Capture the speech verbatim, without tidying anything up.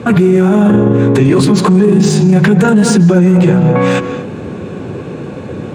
Magia, tai jausmas, kuris niekada nesibaigia.